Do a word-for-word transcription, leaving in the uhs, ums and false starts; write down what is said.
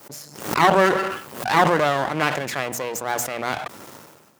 Albert, Alberto, I'm not going to try and say his last name. I,